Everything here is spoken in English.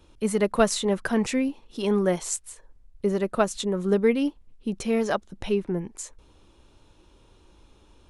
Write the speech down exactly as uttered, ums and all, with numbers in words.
Is it a question of country? He enlists. Is it a question of liberty? He tears up the pavements.